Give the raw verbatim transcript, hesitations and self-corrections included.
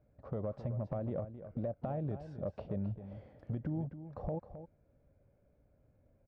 kunne jeg godt tænke mig bare lige at lære dig lidt at kende. Vil du kort